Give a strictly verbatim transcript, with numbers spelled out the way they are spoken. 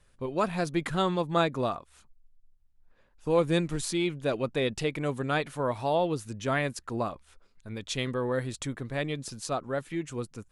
But what has become of my glove? Thor then perceived that what they had taken overnight for a haul was the giant's glove, and the chamber where his two companions had sought refuge was the